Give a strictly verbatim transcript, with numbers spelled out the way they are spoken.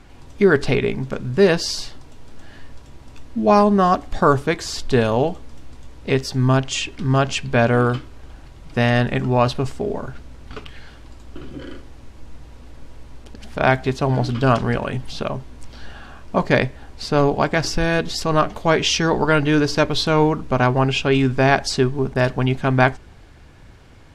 irritating. But this, while not perfect, still, it's much, much better than it was before. In fact, it's almost done, really. So, okay. So, like I said, still not quite sure what we're going to do this episode, but I want to show you that so that when you come back